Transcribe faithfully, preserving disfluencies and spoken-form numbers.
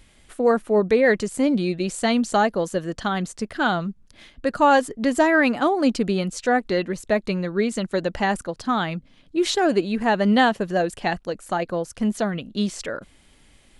For forbear to send you these same cycles of the times to come, because, desiring only to be instructed respecting the reason for the Paschal time, you show that you have enough of those Catholic cycles concerning Easter.